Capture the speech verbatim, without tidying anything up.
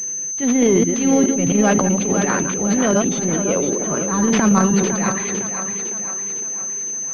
就是几乎每天都在工作这样子，我是没有底薪的业务，他是上班族这样。